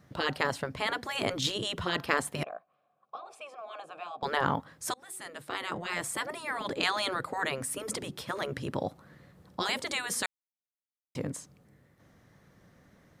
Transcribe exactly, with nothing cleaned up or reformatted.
podcast from Panoply and G E Podcast Theater. All of season one is available now, so listen to find out why a seventy-year-old alien recording seems to be killing people. All you have to do is search iTunes.